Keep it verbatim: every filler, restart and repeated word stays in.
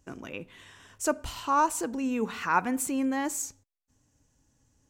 recently. So possibly you haven't seen this,